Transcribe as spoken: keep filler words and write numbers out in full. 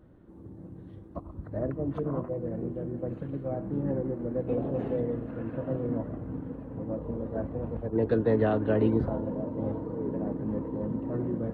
Tyre puncture हो गया है, जब पंचर लगवाती है हमें बोले दो सौ रुपये पंचर लगेगा, तो बस हम लगाते हैं तो फिर निकलते हैं, जहाँ गाड़ी के साथ लगाते हैं।